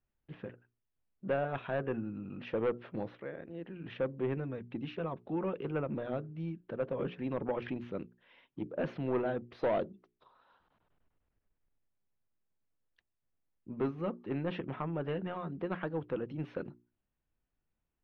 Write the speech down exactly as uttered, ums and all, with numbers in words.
الفرق ده حال الشباب في مصر. يعني الشاب هنا ما يبتديش يلعب كورة إلا لما يعدي تلاتة وعشرين اربعة وعشرين سنة، يبقى اسمه لاعب صاعد. بالظبط، الناشئ محمد هاني هو عندنا حاجة و30 سنة.